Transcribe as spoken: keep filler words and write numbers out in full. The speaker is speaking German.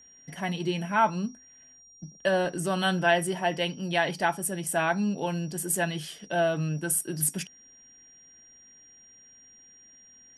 keine Ideen haben, äh, sondern weil sie halt denken, ja, ich darf es ja nicht sagen und das ist ja nicht, ähm, das, das bestimmt